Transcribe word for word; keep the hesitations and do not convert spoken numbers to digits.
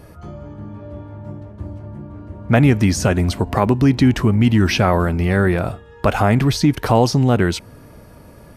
Many of these sightings were probably due to a meteor shower in the area, but Hind received calls and letters